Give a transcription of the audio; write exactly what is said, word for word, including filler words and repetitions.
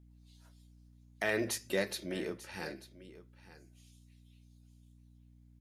And get me a pen.